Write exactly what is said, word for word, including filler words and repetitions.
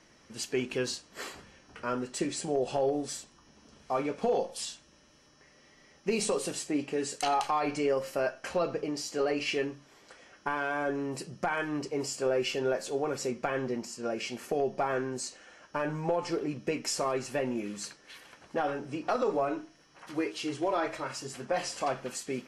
the speakers, and the two small holes are your ports. These sorts of speakers are ideal for club installation and band installation, let's, or when I say band installation, for bands and moderately big size venues. Now the other one, which is what I class as the best type of speaker,